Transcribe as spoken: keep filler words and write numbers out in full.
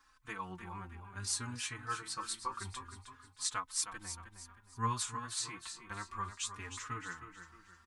The old woman, as soon as she heard herself spoken to, stopped spinning, rose from her seat, and approached the intruder.